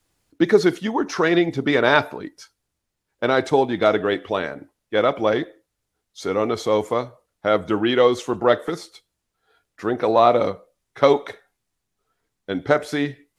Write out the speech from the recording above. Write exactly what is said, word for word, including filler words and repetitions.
Because if you were training to be an athlete and I told you got a great plan, get up late, sit on the sofa, have Doritos for breakfast, drink a lot of Coke and Pepsi,